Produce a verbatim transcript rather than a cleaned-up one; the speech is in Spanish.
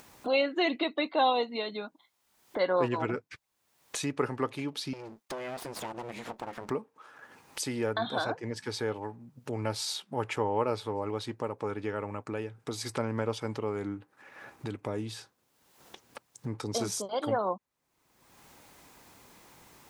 Puede ser, qué pecado, decía yo. Pero. Oye, pero. Sí, por ejemplo, aquí, si tú vives en Ciudad de México, por ejemplo, sí, a- o sea, Ajá. tienes que hacer unas ocho horas o algo así para poder llegar a una playa. Pues sí está en el mero centro del, del país. ¿En Entonces, como- serio?